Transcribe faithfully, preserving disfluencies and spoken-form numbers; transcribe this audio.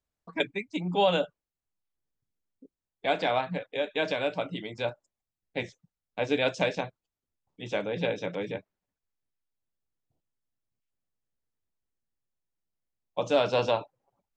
肯定听过的。你要讲吗？要要讲的团体名字啊还是还是你要猜一下？你想多一下，想多一下。我知道，知道，知道，